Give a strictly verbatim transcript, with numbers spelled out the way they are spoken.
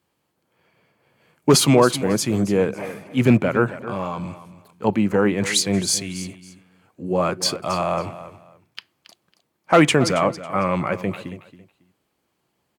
with some more experience, he can get even better. Um, it'll be very interesting to see what uh, how he turns out. Um, I think he